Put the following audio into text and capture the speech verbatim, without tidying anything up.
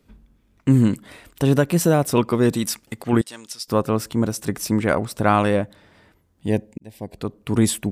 Mhm. Takže taky se dá celkově říct i kvůli těm cestovatelským restrikcím, že Austrálie je de facto turistů